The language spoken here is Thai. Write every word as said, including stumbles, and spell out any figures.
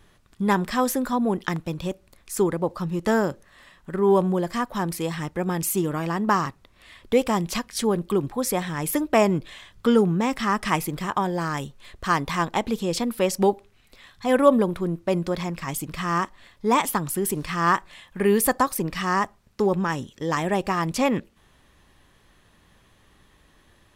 นำเข้าซึ่งข้อมูลอันเป็นเท็จสู่ระบบคอมพิวเตอร์รวมมูลค่าความเสียหายประมาณสี่ร้อยล้านบาทด้วยการชักชวนกลุ่มผู้เสียหายซึ่งเป็นกลุ่มแม่ค้าขายสินค้าออนไลน์ผ่านทางแอปพลิเคชัน Facebook ให้ร่วมลงทุนเป็นตัวแทนขายสินค้าและสั่งซื้อสินค้าหรือสต็อกสินค้าตัวใหม่หลายรายการเช่น